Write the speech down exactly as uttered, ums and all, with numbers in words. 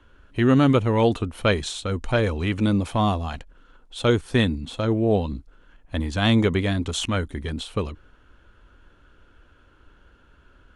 He remembered her altered face, so pale even in the firelight, so thin, so worn, and his anger began to smoke against Philip.